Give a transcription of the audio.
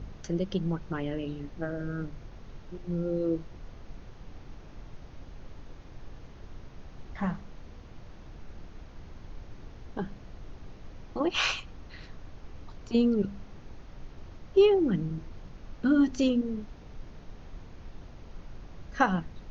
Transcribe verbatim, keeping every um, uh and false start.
ฉันจะกินหมดไหมอะไรอย่างเงี้ยเออเออค่ะอ่ะโอ้ยจริงพี่เหมือนเออจริงค่ะ